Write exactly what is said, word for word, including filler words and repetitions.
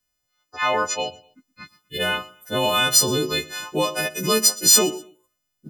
Powerful. Yeah. No, absolutely. Well, uh, let's, so